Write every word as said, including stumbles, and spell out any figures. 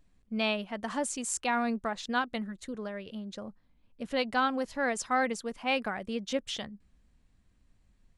Nay, had the hussey's scouring brush not been her tutelary angel, if it had gone with her as hard as with Hagar, the Egyptian.